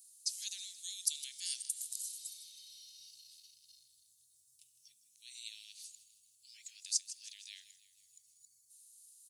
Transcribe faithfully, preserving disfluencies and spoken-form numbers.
Why are there no roads on my map? Like, way off. Oh my god, there's a glider there.